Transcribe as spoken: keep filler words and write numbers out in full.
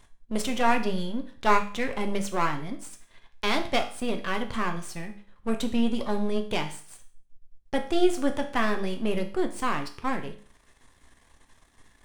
Mister Jardine, Doctor and Miss Rylance, Aunt Betsy and Ida Palliser were to be the only guests, but these with the family made a good-sized party.